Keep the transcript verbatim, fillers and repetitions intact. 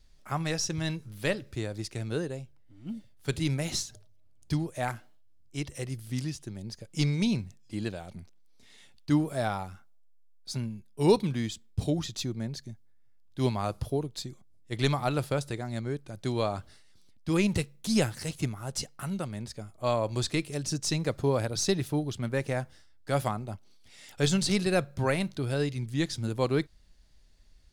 Ham er simpelthen valgt, Per, vi skal have med i dag. Mm. Fordi Mads, du er et af de vildeste mennesker i min lille verden. Du er sådan åbenlyst positivt menneske. Du er meget produktiv. Jeg glemmer aldrig første gang, jeg mødte dig. Du er, du er en, der giver rigtig meget til andre mennesker, og måske ikke altid tænker på at have dig selv i fokus, men hvad kan jeg gøre for andre? Og jeg synes, hele det der brand, du havde i din virksomhed, hvor du ikke